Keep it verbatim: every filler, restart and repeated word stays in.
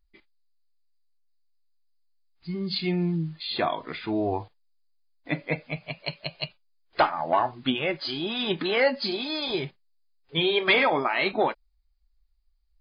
金星笑着说：“嘿嘿嘿嘿嘿嘿，大王别急，别急，你没有来过。”